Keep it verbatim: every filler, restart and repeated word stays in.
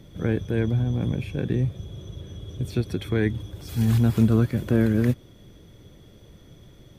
right there behind my machete. It's just a twig, so there's nothing to look at there really.